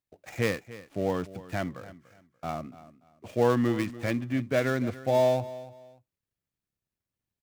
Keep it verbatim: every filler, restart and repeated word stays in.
hit for September. Um, horror movies tend to do better in the fall.